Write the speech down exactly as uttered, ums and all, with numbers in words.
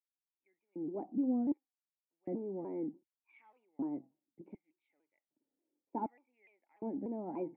You're doing what you want, when you want, how you want, because you chose it. Sovereignty is, I want vanilla ice